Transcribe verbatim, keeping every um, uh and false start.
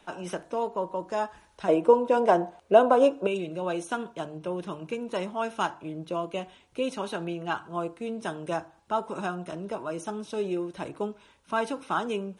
二十多個國家提供將近兩百億美元嘅衛生、人道同經濟開發援助嘅基礎上面額外捐贈嘅，包括向緊急衛生需要提供快速反應